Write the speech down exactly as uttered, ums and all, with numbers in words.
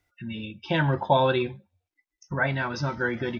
and the camera quality right now is not very good.